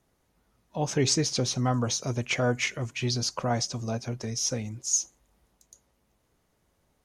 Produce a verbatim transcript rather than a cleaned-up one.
All three sisters are members of The Church of Jesus Christ of Latter-day Saints.